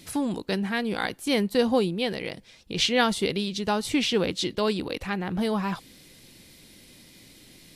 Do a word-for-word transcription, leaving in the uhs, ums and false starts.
父母跟她女儿见最后一面的人，也是让雪莉直到去世为止都以为她男朋友还